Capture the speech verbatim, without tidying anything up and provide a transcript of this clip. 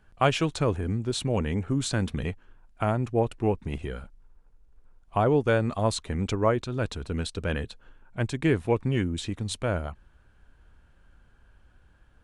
I shall tell him this morning who sent me, and what brought me here. I will then ask him to write a letter to Mister Bennet, and to give what news he can spare.